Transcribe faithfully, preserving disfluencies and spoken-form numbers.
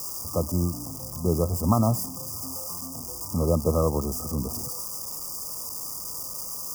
Está aquí desde hace semanas. No había empezado, pues eso es un decir.